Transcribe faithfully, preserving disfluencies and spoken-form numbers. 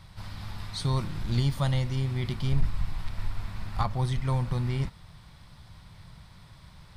So leaf అనేది వీటికి ఆపోజిట్లో ఉంటుంది.